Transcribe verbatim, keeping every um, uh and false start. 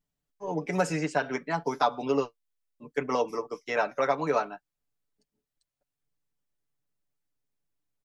Oh, mungkin masih sisa duitnya aku tabung dulu. Mungkin belum belum kepikiran. Kalau kamu gimana?